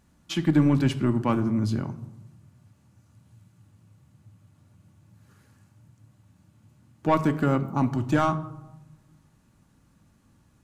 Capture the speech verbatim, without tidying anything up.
și cât de mult ești preocupat de Dumnezeu. Poate că am putea